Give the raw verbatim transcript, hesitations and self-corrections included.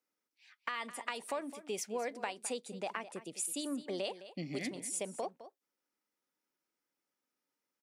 And I formed this word by taking the adjective simple, mm-hmm. which means simple,